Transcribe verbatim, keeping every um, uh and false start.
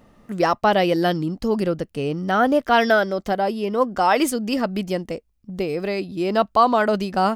ವ್ಯಾಪಾರ ಎಲ್ಲ ನಿಂತ್ಹೋಗಿರೋದಕ್ಕೆ ನಾನೇ ಕಾರಣ ಅನ್ನೋ ಥರ ಏನೋ ಗಾಳಿ ಸುದ್ದಿ ಹಬ್ಬಿದ್ಯಂತೆ. ದೇವ್ರೇ! ಏನಪ್ಪಾ ಮಾಡೋದೀಗ?!